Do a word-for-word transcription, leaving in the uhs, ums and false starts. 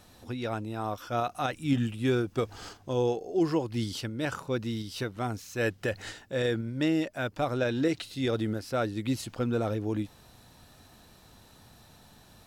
iranien a eu lieu aujourd'hui, mercredi vingt-sept mai, par la lecture du message du guide suprême de la Révolution.